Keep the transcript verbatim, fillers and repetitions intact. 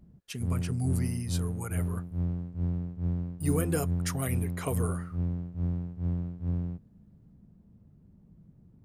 watching a bunch of movies or whatever, you end up trying to cover